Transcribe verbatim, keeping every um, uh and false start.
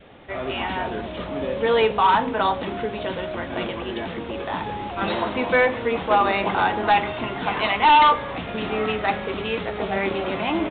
and really bond, but also improve each other's work by giving each other feedback. Um, it's super free-flowing. Uh, designers can come in and out. We do these activities at the very beginning.